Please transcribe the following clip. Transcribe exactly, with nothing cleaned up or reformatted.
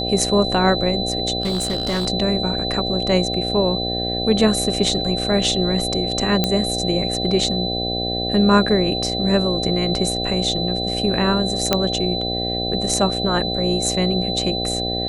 His four thoroughbreds, which had been sent down to Dover a couple of days before, were just sufficiently fresh and restive to add zest to the expedition, and Marguerite revelled in anticipation of the few hours of solitude, with the soft night breeze fanning her cheeks